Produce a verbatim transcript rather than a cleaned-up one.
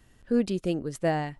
Who do you think was there?